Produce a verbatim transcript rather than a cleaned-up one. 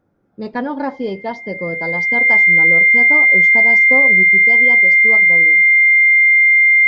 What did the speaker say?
Mekanografia ikasteko eta lastertasuna lortzeko euskarazko Wikipedia testuak daude.